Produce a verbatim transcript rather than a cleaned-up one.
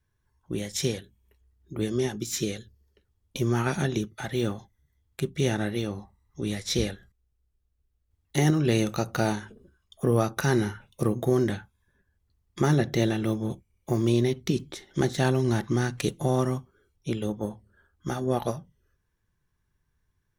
wiye acel dwe me abicel i mwaka alip aryo ki pyeraryo wiye acel. En oleyo kaka Ruacana Rugunda ma latelo lobo omine tic macalo ngat ma ki oro i lobo ma woko